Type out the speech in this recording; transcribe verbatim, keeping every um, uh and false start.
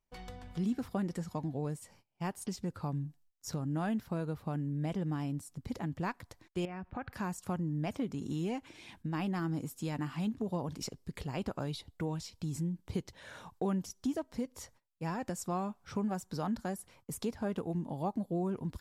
Liebe Freunde des Rock'n'Rolls, herzlich willkommen zur neuen Folge von Metal Minds The Pit Unplugged, der Podcast von metal punkt de. Mein Name ist Diana Heinbucher und ich begleite euch durch diesen Pit. Und dieser Pit, ja, das war schon was Besonderes. Es geht heute um Rock'n'Roll, um